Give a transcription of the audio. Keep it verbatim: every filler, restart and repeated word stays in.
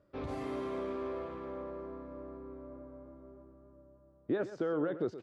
Yes, sir, reckless.